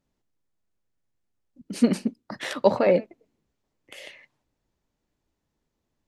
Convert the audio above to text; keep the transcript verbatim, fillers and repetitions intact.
Ojo, eh.